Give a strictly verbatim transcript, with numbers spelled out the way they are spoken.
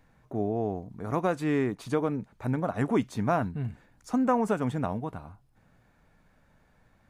여러 가지 지적은 받는 건 알고 있지만 음. 선당우사 정신 나온 거다.